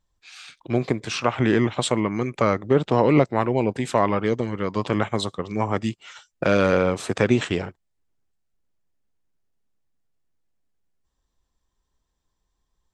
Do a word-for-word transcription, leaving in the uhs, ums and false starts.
ممكن تشرح لي ايه اللي حصل لما انت كبرت؟ وهقول لك معلومة لطيفة على رياضة من الرياضات اللي احنا ذكرناها دي آه في تاريخي يعني.